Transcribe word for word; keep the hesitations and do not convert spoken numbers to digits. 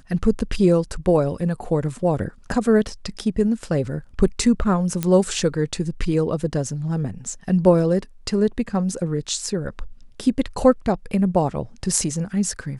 and put the peel to boil in a quart of water. Cover it to keep in the flavor. Put two pounds of loaf sugar to the peel of a dozen lemons, and boil it till it becomes a rich syrup. Keep it corked up in a bottle to season ice cream.